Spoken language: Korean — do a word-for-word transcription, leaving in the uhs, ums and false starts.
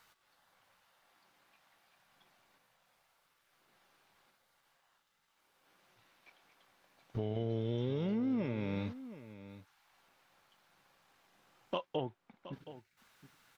오. 어, 어, 어, 어.